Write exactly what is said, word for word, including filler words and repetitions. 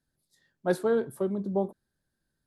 Mas foi, foi muito bom